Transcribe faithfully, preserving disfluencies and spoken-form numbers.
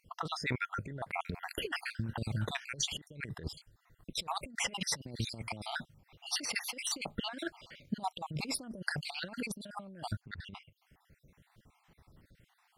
Αλλά σήμερα τι να κάνουμε, να κάνουμε στους πολίτες. Και όταν ξέρεις να είσαι καλά, είσαι σε θέση απλά να το αντίσεις να το καταλάβεις μια χρονιά.